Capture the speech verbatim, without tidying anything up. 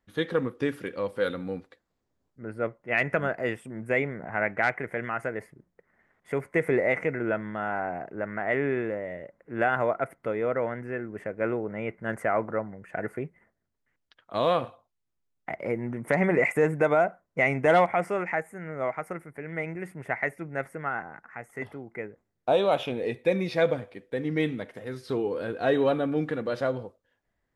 الفكرة ما بتفرق، اه فعلا ممكن. بالظبط. يعني انت مم. ما... زي ما هرجعك لفيلم عسل اسود، شفت في الاخر لما لما قال لا هوقف الطيارة وانزل وشغله اغنية نانسي عجرم ومش عارف ايه. اه فاهم الاحساس ده بقى؟ يعني ده لو حصل، حاسس ان لو حصل في فيلم انجلش مش هحسه بنفس ما حسيته وكده. ايوه، عشان التاني شبهك، التاني منك تحسه. ايوه انا ممكن ابقى شبهه.